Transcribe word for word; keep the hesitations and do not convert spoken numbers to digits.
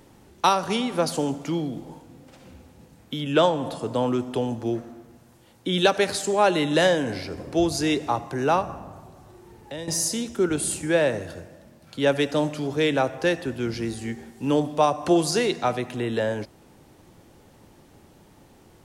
Arrive à son tour, il entre dans le tombeau, il aperçoit les linges posés à plat, ainsi que le suaire qui avait entouré la tête de Jésus, non pas posé avec les linges,